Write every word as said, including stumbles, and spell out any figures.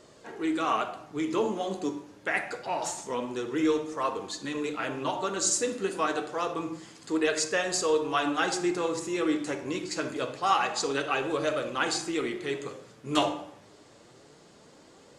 regard, we don't want to back off from the real problems. Namely, I'm not going to simplify the problem to the extent so my nice little theory technique can be applied so that I will have a nice theory paper. No.